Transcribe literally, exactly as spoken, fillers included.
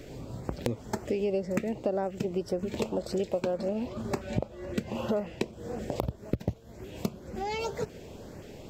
तो ये देख सकते हैं तालाब के बीचों बीच मछली पकड़ रहे हैं। हाँ।